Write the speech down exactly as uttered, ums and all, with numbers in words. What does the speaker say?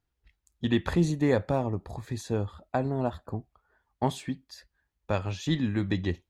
Il est présidé à par le professeur Alain Larcan, ensuite par Gilles Le Béguet.